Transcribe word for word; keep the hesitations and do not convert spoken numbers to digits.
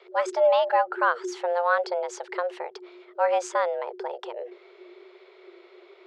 Weston may grow cross from the wantonness of comfort, or his son might plague him.